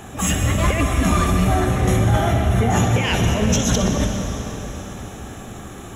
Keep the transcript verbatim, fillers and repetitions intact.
Yeah, yeah, I'm just done.